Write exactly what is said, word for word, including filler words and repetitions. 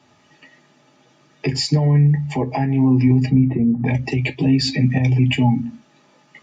It is known for annual youth meetings that take place in early June.